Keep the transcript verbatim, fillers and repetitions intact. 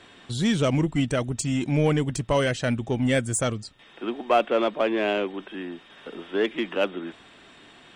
Zvii zvamuri kuita kuti muone kuti pauya shanduko munyaya dzesarudzo? Tiri kubatana panyaya kuti Z E C igadziriswe